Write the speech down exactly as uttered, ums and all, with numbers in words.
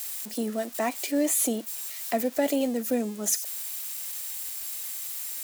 He went back to his seat. Everybody in the room was